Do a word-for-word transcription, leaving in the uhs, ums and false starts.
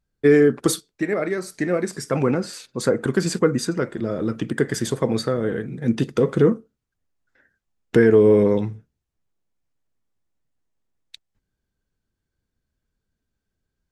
Eh, pues tiene varias, tiene varias que están buenas. O sea, creo que sí sé cuál dices, la, que- la, la típica que se hizo famosa en, en TikTok, creo. Pero